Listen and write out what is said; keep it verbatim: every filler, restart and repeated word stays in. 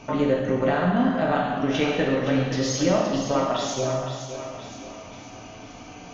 de programa, avantprojecte d'urbanització i pla parcial.